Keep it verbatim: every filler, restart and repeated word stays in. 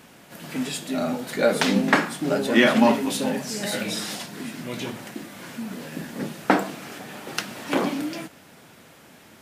You can just do oh, multiple small, small ones. Yeah, multiple small ones. Yes. Roger.